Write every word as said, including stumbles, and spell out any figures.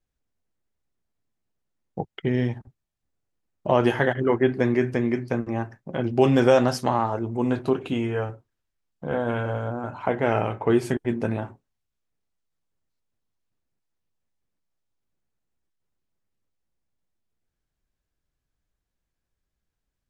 اوكي. اه دي حاجة حلوة جدا جدا جدا، يعني البن ده نسمع البن التركي. آه حاجة كويسة جدا يعني.